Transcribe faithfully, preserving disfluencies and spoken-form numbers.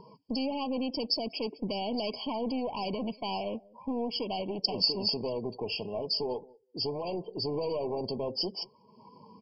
Do you have any tips or tricks there? Like, how do you identify who should I reach out to? It's a very good question, right? So the, went, the way I went about it,